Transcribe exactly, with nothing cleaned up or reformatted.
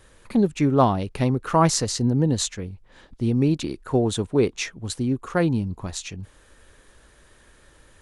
second of July came a crisis in the ministry, the immediate cause of which was the Ukrainian question.